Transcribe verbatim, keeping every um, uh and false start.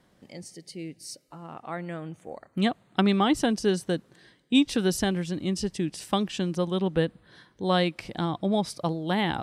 institutes uh, are known for. Yep. I mean, my sense is that each of the centers and institutes functions a little bit like uh, almost a lab.